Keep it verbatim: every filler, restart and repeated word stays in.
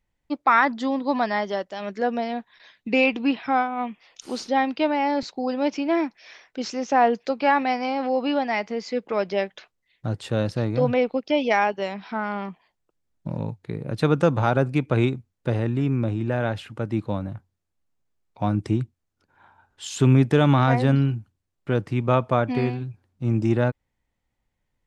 ये पाँच जून को मनाया जाता है, मतलब मैं डेट भी, हाँ। उस टाइम के मैं स्कूल में थी ना, पिछले साल, तो क्या मैंने वो भी बनाया था इस पे प्रोजेक्ट। अच्छा, ऐसा है तो क्या? मेरे को क्या याद है, हाँ। ओके, अच्छा बता, भारत की पही, पहली महिला राष्ट्रपति कौन है? कौन थी? सुमित्रा महाजन, पहले, प्रतिभा पाटिल, हम्म इंदिरा